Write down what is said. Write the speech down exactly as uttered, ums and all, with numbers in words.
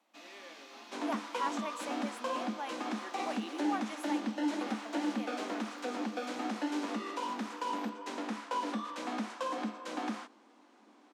Yeah, hashtag say his name. Like, wait, you are just like putting a blanket over.